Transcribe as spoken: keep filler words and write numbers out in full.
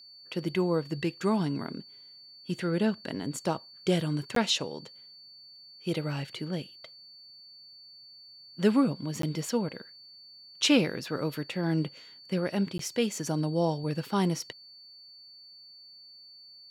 to the door of the big drawing room. He threw it open and stopped dead on the threshold. He had arrived too late. The room was in disorder. Chairs were overturned. There were empty spaces on the wall where the finest